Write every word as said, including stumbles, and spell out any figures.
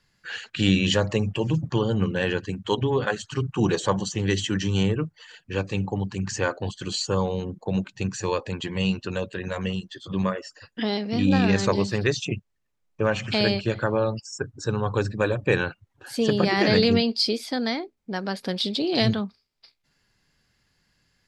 que já tem todo o plano, né? Já tem toda a estrutura. É só você investir o dinheiro, já tem como tem que ser a construção, como que tem que ser o atendimento, né? O treinamento e tudo mais. É E é só verdade. você investir. Eu acho que É, franquia acaba se- sendo uma coisa que vale a pena. Você sim, a pode ver, área né? Que alimentícia, né? Dá bastante dinheiro.